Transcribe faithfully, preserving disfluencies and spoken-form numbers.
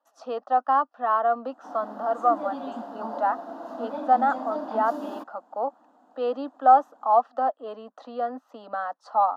क्षेत्रका प्रारम्भिक सन्दर्भमध्ये एउटा एकजना अज्ञात लेखकको पेरिप्लस अफ द एरिथ्रियन सीमा छ।